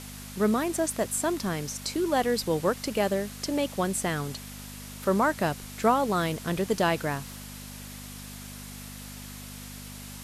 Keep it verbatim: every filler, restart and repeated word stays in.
reminds us that sometimes two letters will work together to make one sound. For markup, draw a line under the digraph.